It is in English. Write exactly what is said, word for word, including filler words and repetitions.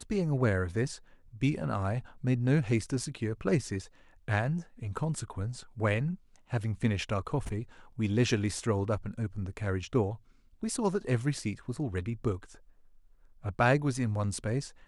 Being aware of this, B and I made no haste to secure places, and, in consequence, when, having finished our coffee, we leisurely strolled up and opened the carriage door, we saw that every seat was already booked. A bag was in one space,